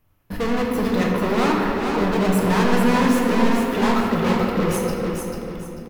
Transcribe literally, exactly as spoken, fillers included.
Befindet sich der Chor, der wie das Lagerhaus flach gedeckt ist.